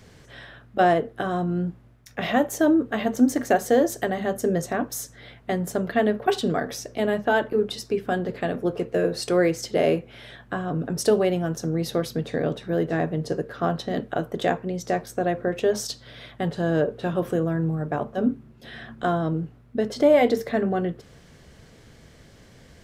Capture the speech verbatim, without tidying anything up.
But um, I had some I had some successes, and I had some mishaps and some kind of question marks, and I thought it would just be fun to kind of look at those stories today. Um, I'm still waiting on some resource material to really dive into the content of the Japanese decks that I purchased and to, to hopefully learn more about them. Um, but today I just kind of wanted to